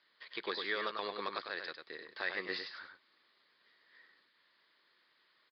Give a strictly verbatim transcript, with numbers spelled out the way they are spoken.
結構重要な科目任されちゃって大変でした。